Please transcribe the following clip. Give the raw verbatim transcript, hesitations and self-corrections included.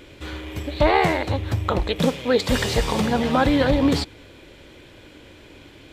Eh, con que tú fuiste el que se comió a mi marido y a mis...